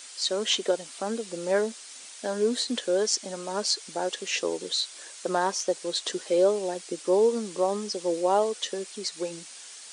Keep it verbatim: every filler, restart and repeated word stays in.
So she got in front of the mirror and loosened hers in a mass about her shoulders, the mass that was to hail like the golden bronze of a wild turkey's wing.